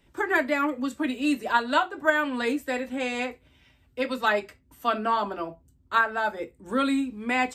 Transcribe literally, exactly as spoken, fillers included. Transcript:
Putting her down was pretty easy. I love the brown lace that it had. It was like phenomenal. I love it. Really matched